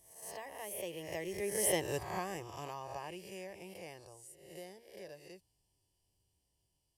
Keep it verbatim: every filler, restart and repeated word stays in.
Start by saving thirty-three percent of the prime on all body care and candles. Then get a fifty